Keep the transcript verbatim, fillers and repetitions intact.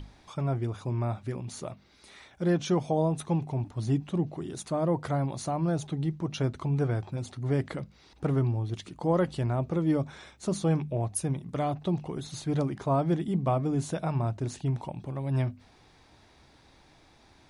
Johanna Wilhelma Wilmsa. Reč je o holandskom kompozitoru koji je stvarao krajem osamnaestog i početkom devetnaestog veka. Prvi muzički korak je napravio sa svojim ocem i bratom koji su svirali klavir i bavili se amaterskim komponovanjem.